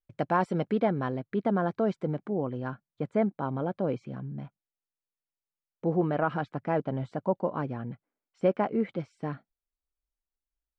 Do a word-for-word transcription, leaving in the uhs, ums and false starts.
että pääsemme pidemmälle pitämällä toistemme puolia ja tsemppaamalla toisiamme. Puhumme rahasta käytännössä koko ajan, sekä yhdessä